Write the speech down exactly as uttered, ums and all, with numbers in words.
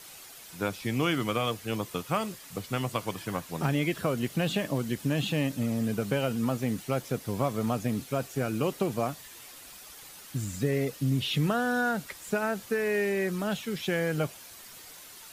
זה השינוי במדד המחירים לצרכן ב-שנים עשר חודשים האחרונים. אני אגיד לך, עוד לפני ש... עוד לפני שנדבר על מה זה אינפלציה טובה ומה זה אינפלציה לא טובה, זה נשמע קצת משהו של...